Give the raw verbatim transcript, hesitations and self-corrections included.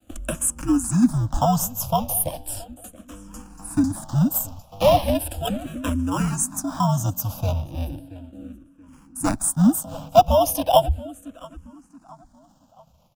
exklusiven Posts vom Set. Fünftens, er hilft Hunden, ein neues Zuhause zu finden. Sechstens, er postet auf